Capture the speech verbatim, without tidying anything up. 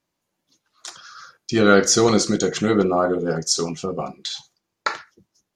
Die Reaktion ist mit der Knoevenagel-Reaktion verwandt.